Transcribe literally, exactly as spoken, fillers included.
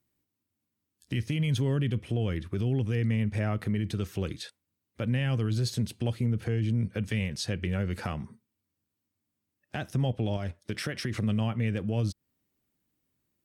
The Athenians were already deployed, with all of their manpower committed to the fleet, but now the resistance blocking the Persian advance had been overcome. At Thermopylae, the treachery from the nightmare that was